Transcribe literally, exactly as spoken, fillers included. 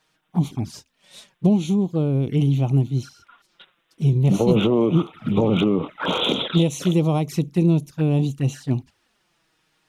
en France. Bonjour euh, Elie Varnavy. Et merci. Bonjour, bonjour. Merci d'avoir accepté notre invitation.